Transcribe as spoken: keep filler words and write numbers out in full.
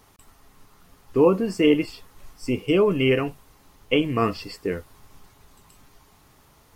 Todos eles se reuniram em Manchester.